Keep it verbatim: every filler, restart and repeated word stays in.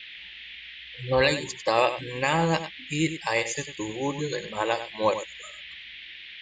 No le gustaba nada ir a ese tugurio de mala muerte.